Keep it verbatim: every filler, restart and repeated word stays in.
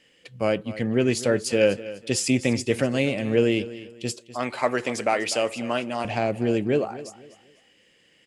but you can really start to just see things differently and really just uncover things about yourself you might not have really realized.